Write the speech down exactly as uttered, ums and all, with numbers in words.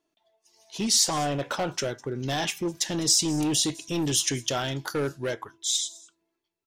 He signed a contract with the Nashville, Tennessee music industry giant Current Records.